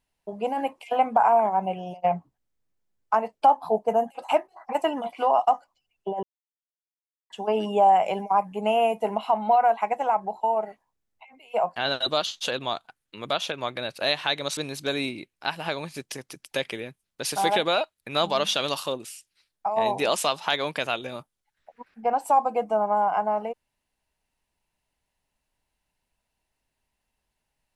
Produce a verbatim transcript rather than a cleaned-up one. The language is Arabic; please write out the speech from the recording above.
وجينا نتكلم بقى عن ال... عن الطبخ وكده. انت بتحب الحاجات المسلوقة اكتر ولا المشوية، المعجنات المحمرة، الحاجات اللي على البخار؟ بتحب ايه اكتر؟ انا بعشق المع... ما بعشق المعجنات. اي حاجه مثلا بالنسبه لي احلى حاجه ممكن تت- تت- تتاكل يعني. بس الفكره فعلا. بقى ان انا ما مم. بعرفش اعملها خالص. يعني دي اه، اصعب حاجه ممكن اتعلمها. المعجنات صعبة جدا. انا انا ليه